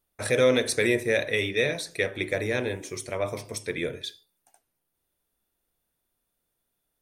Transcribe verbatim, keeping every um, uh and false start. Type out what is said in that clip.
Trajeron experiencia e ideas que aplicarían en sus trabajos posteriores.